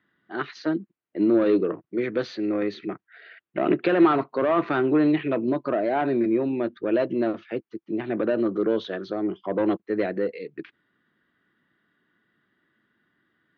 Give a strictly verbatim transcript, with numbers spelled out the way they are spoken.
أحسن إن هو يقرا، مش بس إن هو يسمع. لو هنتكلم عن القراءة فهنقول إن إحنا بنقرأ يعني من يوم ما اتولدنا في حتة إن إحنا بدأنا دراسة، يعني سواء من حضانة ابتدائي إعدادي